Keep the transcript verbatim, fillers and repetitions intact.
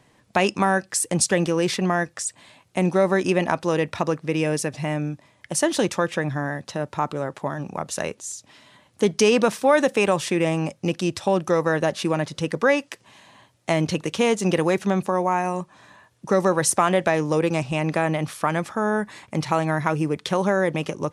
bite marks and strangulation marks. And Grover even uploaded public videos of him essentially torturing her to popular porn websites. The day before the fatal shooting, Nikki told Grover that she wanted to take a break and take the kids and get away from him for a while. Grover responded by loading a handgun in front of her and telling her how he would kill her and make it look